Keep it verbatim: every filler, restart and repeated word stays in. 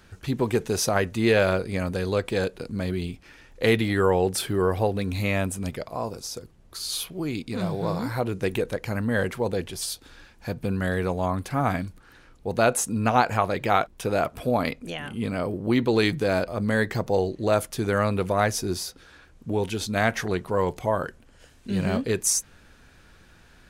People get this idea, you know, they look at maybe eighty-year-olds who are holding hands and they go, oh, that's so sweet. You know, mm-hmm. well, how did they get that kind of marriage? Well, they just have been married a long time. Well, that's not how they got to that point. Yeah. You know, we believe that a married couple left to their own devices will just naturally grow apart. You mm-hmm. know, it's